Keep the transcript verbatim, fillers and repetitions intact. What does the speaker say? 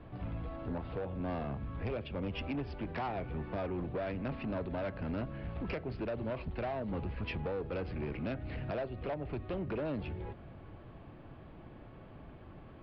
de uma forma relativamente inexplicável para o Uruguai na final do Maracanã, o que é considerado o maior trauma do futebol brasileiro, né? Aliás, o trauma foi tão grande